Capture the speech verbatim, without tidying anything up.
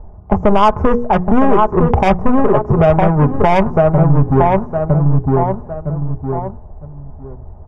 As an artist, I feel it's important to experiment with forms and mediums.